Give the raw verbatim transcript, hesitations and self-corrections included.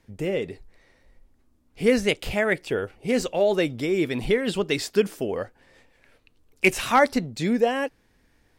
did. Here's their character. Here's all they gave, and here's what they stood for. It's hard to do that